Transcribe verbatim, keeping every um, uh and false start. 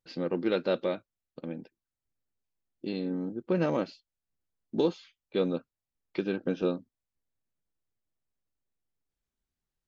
Se me rompió la tapa, solamente. Y después nada más. ¿Vos? ¿Qué onda? ¿Qué tenés pensado?